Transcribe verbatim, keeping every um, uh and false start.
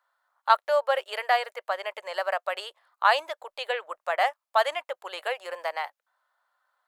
October இரண்டாயிரத்தி பதினெட்டு நிலவரப்படி ஐந்து குட்டிகள் உட்பட பதினெட்டு புலிகள் இருந்தன.